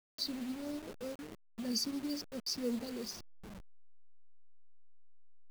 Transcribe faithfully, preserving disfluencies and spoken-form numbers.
surgió en las Indias Occidentales.